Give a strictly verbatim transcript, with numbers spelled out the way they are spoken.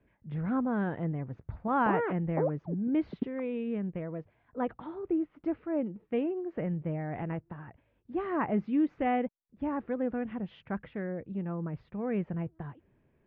drama and there was plot and there was mystery and there was like all these different things in there. And I thought, yeah, as you said, yeah, I've really learned how to structure, you know, my stories. And I thought,